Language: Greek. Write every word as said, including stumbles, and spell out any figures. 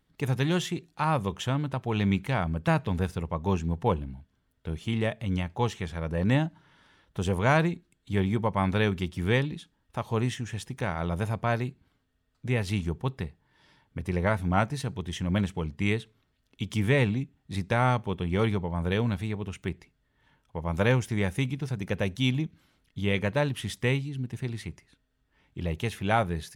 και θα τελειώσει άδοξα με τα πολεμικά μετά τον Δεύτερο Παγκόσμιο Πόλεμο. Το χίλια εννιακόσια σαράντα εννέα το ζευγάρι Γεωργίου Παπανδρέου και Κιβέλης θα χωρίσει ουσιαστικά, αλλά δεν θα πάρει διαζύγιο ποτέ. Με τηλεγράφημά της από τις Ηνωμένες Πολιτείες, η Κιβέλη ζητά από τον Γεώργιο Παπανδρέου να φύγει από το σπίτι. Ο Παπανδρέου στη διαθήκη του θα την καταγγείλει για εγκατάλειψη στέγης με τη θέλησή της. Οι λαϊκές φυλάδες